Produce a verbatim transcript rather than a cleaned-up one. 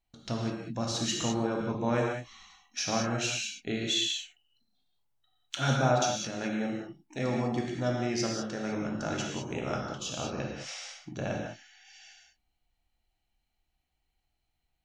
Tudtam, hogy basszus, komolyabb a baj, sajnos, és hát bárcsak tényleg ilyen, jó, mondjuk nem nézem, de tényleg a mentális problémákat se azért, de